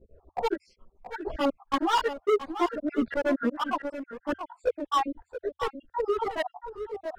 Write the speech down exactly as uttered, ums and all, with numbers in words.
Of course, sometimes a lot of people, a lot of people, a lot of people, a lot of people, a lot of people, a lot of people,